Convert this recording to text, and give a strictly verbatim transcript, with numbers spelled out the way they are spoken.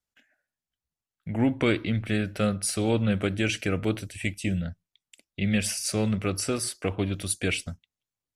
Группа имплементационной поддержки работает эффективно, и межсессионный процесс проходит успешно.